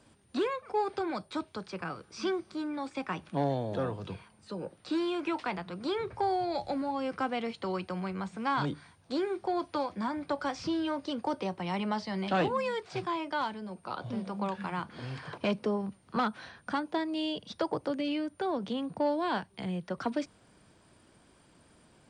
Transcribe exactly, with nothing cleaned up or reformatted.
銀行ともちょっと違う信金の世界。なるほど。そう金融業界だと銀行を思い浮かべる人多いと思いますが、はい、銀行となんとか信用金庫ってやっぱりありますよね、はい、どういう違いがあるのかというところから、うん、えっとまあ簡単に一言で言うと銀行は、えー、と株式